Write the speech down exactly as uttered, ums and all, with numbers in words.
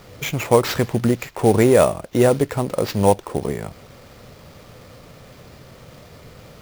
Volksrepublik Korea, eher bekannt als Nordkorea.